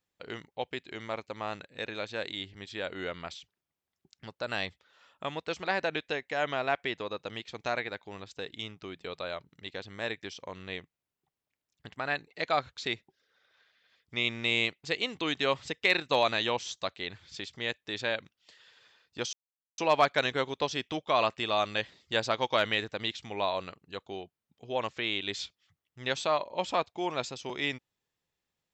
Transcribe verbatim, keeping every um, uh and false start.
opit ymmärtämään erilaisia ihmisiä yömmäs. Mutta näin. Mutta jos me lähdetään nyt käymään läpi tuota, että miksi on tärkeää kuunnella sitä intuitiota ja mikä sen merkitys on, niin nyt mä näen ekaksi, niin, niin se intuitio, se kertoo aina jostakin. Siis miettii se, jos sulla on vaikka niin joku tosi tukala tilanne ja sä koko ajan mietit, että miksi mulla on joku huono fiilis, niin jos sä osaat kuunnella sitä sun